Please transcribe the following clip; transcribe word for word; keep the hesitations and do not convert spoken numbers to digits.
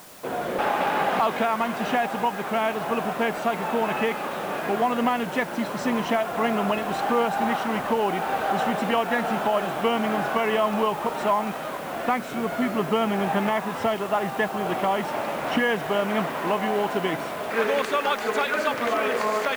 OK, I managed to shout above the crowd as Villa prepared to take a corner kick. But one of the main objectives for Sing and Shout for England when it was first initially recorded was for it to be identified as Birmingham's very own World Cup song. Thanks to the people of Birmingham can now say that that is definitely the case. Cheers Birmingham, love you all to bits. I'd also like to take this opportunity to say